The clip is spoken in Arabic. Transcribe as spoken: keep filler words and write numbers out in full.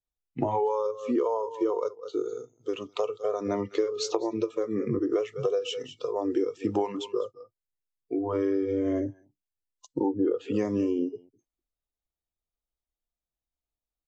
ما هو في اه في اوقات بنضطر فعلا نعمل كده، بس طبعا ده فاهم ما بيبقاش ببلاش يعني، طبعا بيبقى في بونص بقى و... وبيبقى في يعني